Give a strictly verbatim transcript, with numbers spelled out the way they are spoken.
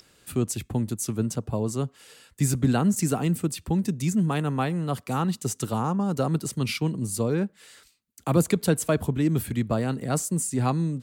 vierzig Punkte zur Winterpause. Diese Bilanz, diese einundvierzig Punkte, die sind meiner Meinung nach gar nicht das Drama. Damit ist man schon im Soll. Aber es gibt halt zwei Probleme für die Bayern. Erstens, sie haben